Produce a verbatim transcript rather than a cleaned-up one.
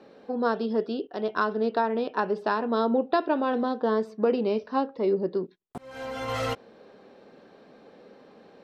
આવી હતી અને આગને કારણે આ વિસ્તારમાં મોટા પ્રમાણમાં ઘાસ બળીને ખાખ થયું હતું।